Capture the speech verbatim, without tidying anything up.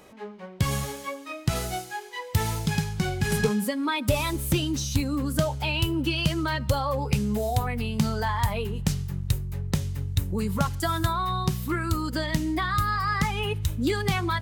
Stones in my dancing shoes, oh Angie, my bow in morning light. We've rocked on all through the night. You never